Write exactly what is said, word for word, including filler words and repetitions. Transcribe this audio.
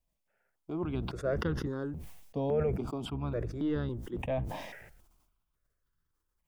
¿sí? Porque tú sabes que al final todo lo que consume energía implica